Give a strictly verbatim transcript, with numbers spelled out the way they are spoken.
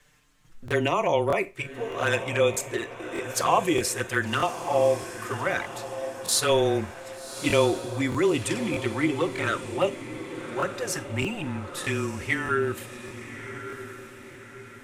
they're not all right people. Uh, you know, it's it's obvious that they're not all correct. So, you know, we really do need to relook at what what does it mean to hear